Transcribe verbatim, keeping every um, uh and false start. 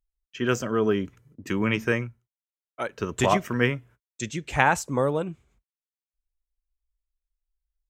She doesn't really do anything uh, to the plot you, for me. Did you cast Merlin?